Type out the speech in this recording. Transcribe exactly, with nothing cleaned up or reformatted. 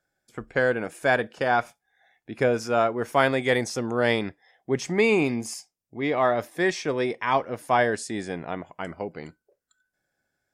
prepared and a fatted calf because uh, we're finally getting some rain, which means we are officially out of fire season. I'm I'm hoping.